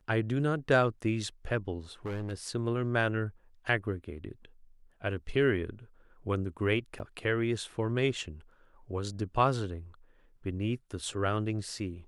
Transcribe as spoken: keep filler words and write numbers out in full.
I do not doubt these pebbles were in a similar manner aggregated, at a period when the great calcareous formation was depositing beneath the surrounding sea.